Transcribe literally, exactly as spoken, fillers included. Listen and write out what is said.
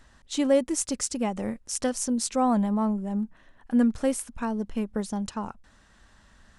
She laid the sticks together, stuffed some straw in among them, and then placed the pile of papers on top.